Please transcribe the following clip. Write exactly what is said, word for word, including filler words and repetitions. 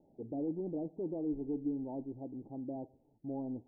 a better game, but I still thought it was a good game. Rogers had them come back more in the